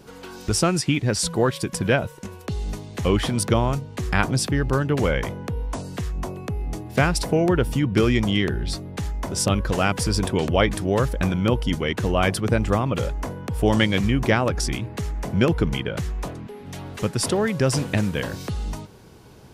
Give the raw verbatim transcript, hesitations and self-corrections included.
The sun's heat has scorched it to death. Oceans gone, atmosphere burned away. Fast forward a few billion years. The sun collapses into a white dwarf and the Milky Way collides with Andromeda, forming a new galaxy, Milkomeda. But the story doesn't end there.